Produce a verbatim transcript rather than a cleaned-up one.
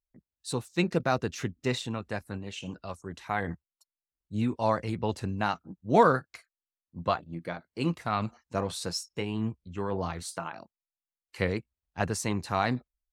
So think about the traditional definition of retirement. You are able to not work, but you got income that'll sustain your lifestyle. Okay. At the same time,